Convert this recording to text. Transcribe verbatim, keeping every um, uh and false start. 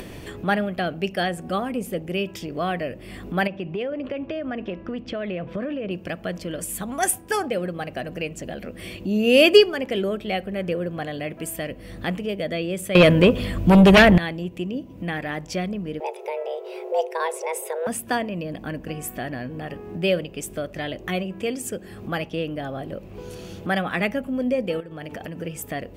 మనం ఉంటాం. Because God is the great rewarder. మనకి దేవుని కంటే మనకి ఎక్కువ ఇచ్చేవాళ్ళు ఎవరూ లేరు ఈ ప్రపంచంలో. సమస్తం దేవుడు మనకు అనుగ్రహించగలరు. ఏది మనకు లోటు లేకుండా దేవుడు మనల్ని నడిపిస్తారు. అందుకే కదా యేసయ్య అంది, ముందుగా నా నీతిని నా రాజ్యాన్ని మీరు వెతకండి, మీకు కావాల్సిన సమస్తాన్ని నేను అనుగ్రహిస్తాను అన్నారు. దేవునికి స్తోత్రాలు. ఆయనకి తెలుసు మనకేం కావాలో. మనం అడగక ముందే దేవుడు మనకు అనుగ్రహిస్తారు.